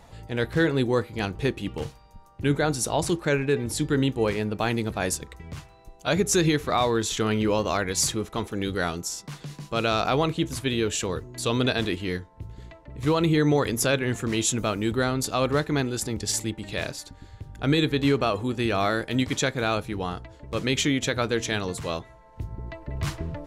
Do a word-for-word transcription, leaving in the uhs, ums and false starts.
and are currently working on Pit People. Newgrounds is also credited in Super Meat Boy and The Binding of Isaac. I could sit here for hours showing you all the artists who have come from Newgrounds, but uh, I want to keep this video short, so I'm going to end it here. If you want to hear more insider information about Newgrounds, I would recommend listening to Sleepycast. I made a video about who they are, and you can check it out if you want, but make sure you check out their channel as well.